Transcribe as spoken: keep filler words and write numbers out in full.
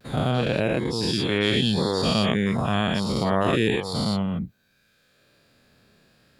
Conversations on my market.